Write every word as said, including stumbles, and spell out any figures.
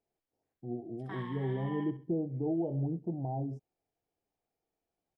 O, o, o violão, Ah, ele perdoa muito mais